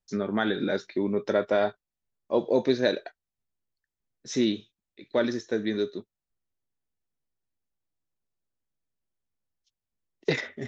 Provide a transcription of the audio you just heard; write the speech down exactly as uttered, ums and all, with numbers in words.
normales, las que uno trata, o, o pues al- sí, ¿cuáles estás viendo tú?